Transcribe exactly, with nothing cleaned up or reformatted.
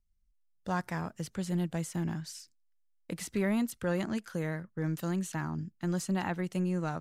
Blackout is presented by Sonos. Experience brilliantly clear, room-filling sound and listen to everything you love